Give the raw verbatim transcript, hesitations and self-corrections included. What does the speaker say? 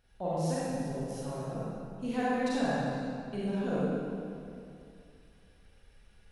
On second thoughts, however, he had returned, in the hope